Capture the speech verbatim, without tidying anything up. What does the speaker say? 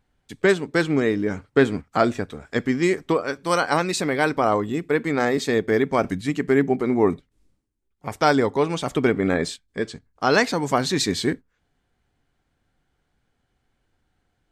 Πες μου, πες μου Ηλία, πες μου, αλήθεια τώρα. Επειδή το, τώρα αν είσαι μεγάλη παραγωγή πρέπει να είσαι περίπου αρ πι τζι και περίπου open world. Αυτά λέει ο κόσμος, αυτό πρέπει να είσαι. Έτσι. Αλλά έχεις αποφασίσει εσύ